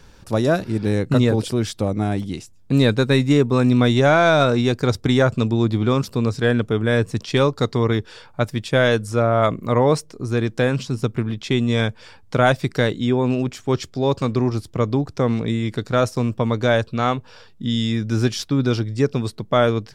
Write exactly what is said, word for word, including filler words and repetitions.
твоя или как Нет. получилось, что она есть? Нет, эта идея была не моя. Я как раз приятно был удивлен, что у нас реально появляется чел, который отвечает за рост, за ретеншн, за привлечение трафика, и он очень, очень плотно дружит с продуктом, и как раз он помогает нам, и зачастую даже где-то выступает вот